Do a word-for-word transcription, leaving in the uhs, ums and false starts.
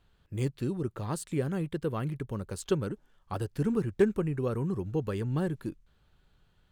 நேத்து ஒரு காஸ்ட்லியான ஐட்டத்த வாங்கிட்டு போன கஸ்டமர் அத திரும்ப ரிட்டர்ன் பண்ணிடுவாரோன்னு ரொம்ப பயமா இருக்கு.